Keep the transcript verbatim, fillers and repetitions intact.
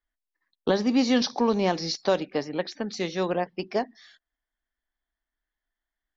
Les divisions colonials històriques i l'extensió geogràfica